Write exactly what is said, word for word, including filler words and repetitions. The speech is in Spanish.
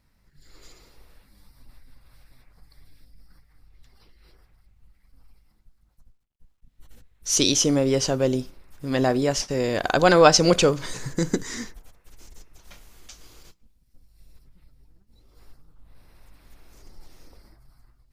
Sí, sí me vi esa peli. Me la vi hace... ah, bueno, hace mucho.